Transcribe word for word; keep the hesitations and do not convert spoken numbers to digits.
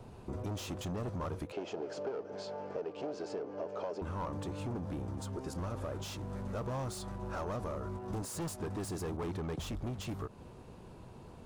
in sheep genetic modification experiments and accuses him of causing harm to human beings with his modified sheep. The boss, however, insists that this is a way to make sheep meat cheaper.